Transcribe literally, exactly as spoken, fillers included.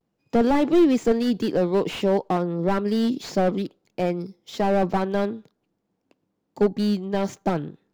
The library recently did a roadshow on Ramli Sarip and Saravanan Gopinathan